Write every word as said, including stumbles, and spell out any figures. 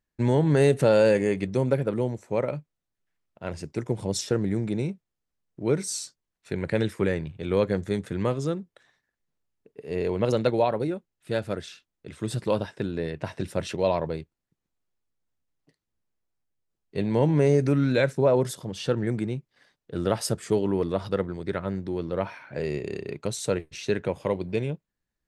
المهم ايه، فجدهم ده كتب لهم في ورقه: انا سبت لكم خمستاشر مليون جنيه ورث في المكان الفلاني، اللي هو كان فين؟ في المخزن. إيه، والمخزن ده جواه عربيه فيها فرش، الفلوس هتلاقوها تحت ال... تحت الفرش جوه العربيه. المهم ايه، دول اللي عرفوا بقى ورثوا خمستاشر مليون جنيه. اللي راح ساب شغله، واللي راح ضرب المدير عنده، واللي راح إيه كسر الشركه وخرب الدنيا.